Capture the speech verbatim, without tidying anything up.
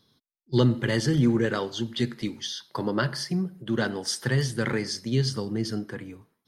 L'empresa lliurarà els objectius, com a màxim, durant els tres darrers dies del mes anterior.